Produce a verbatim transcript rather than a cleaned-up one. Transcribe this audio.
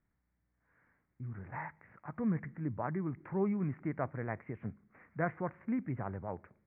You relax. Automatically body will throw you in a state of relaxation. That's what sleep is all about.